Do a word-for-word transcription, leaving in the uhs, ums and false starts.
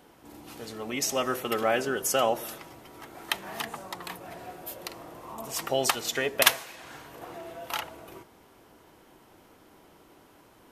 There's a release lever for the riser itself. This pulls just straight back.